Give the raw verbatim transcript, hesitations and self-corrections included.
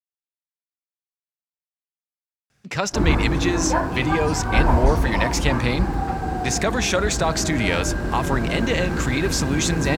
Custom-made images, videos, and more for your next campaign? Discover Shutterstock Studios, offering end-to-end creative solutions and